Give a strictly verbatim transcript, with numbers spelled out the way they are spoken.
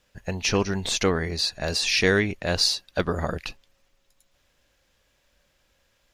and children's stories as Sherry S. Eberhardt.